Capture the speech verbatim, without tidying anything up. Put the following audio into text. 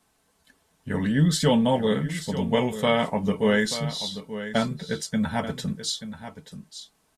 You'll use your knowledge for the welfare of the oasis and its inhabitants.